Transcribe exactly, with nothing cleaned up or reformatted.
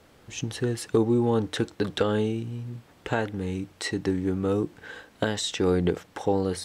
It says Obi-Wan took the dying Padme to the remote asteroid of Polis